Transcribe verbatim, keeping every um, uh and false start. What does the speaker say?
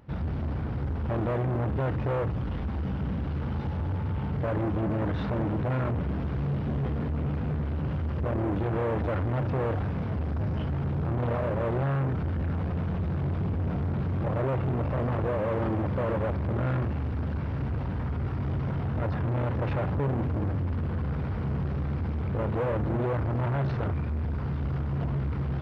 من در این مدت که در این بیمارستان بودم و موجب زحمت همه آقایان و حالا که میخوام از آقایان مفارقت کنم از همه تشکر میکنم و دعاگوی همه هستم.